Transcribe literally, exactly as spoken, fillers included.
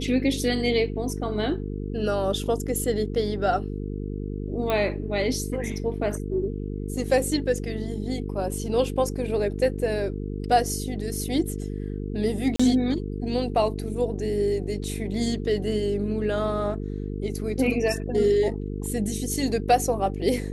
Tu veux que je te donne les réponses quand même? Non, je pense que c'est les Pays-Bas. Ouais, ouais, c'était Ouais. trop facile. C'est facile parce que j'y vis, quoi. Sinon, je pense que j'aurais peut-être euh, pas su de suite. Mais vu que j'y vis, Mhm, tout le monde parle toujours des, des tulipes et des moulins et tout et tout. Donc c'est exactement. c'est difficile de pas s'en rappeler.